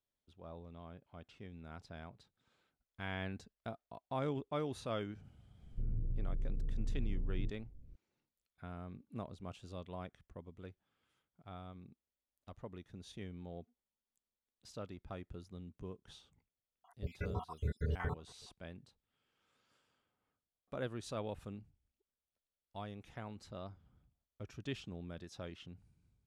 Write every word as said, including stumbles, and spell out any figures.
as well, and I, I tune that out. And uh, I, I also, you know, can continue reading, um, not as much as I'd like, probably. Um, I probably consume more study papers than books in terms of hours spent. But every so often I encounter a traditional meditation